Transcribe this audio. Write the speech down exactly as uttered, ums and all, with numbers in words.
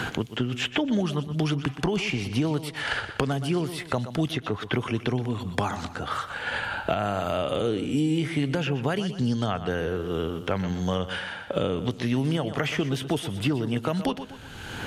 Вот что можно, может быть, проще сделать, понаделать компотиков в трехлитровых банках? Их даже варить не надо. Там, вот у меня упрощенный способ делания компота.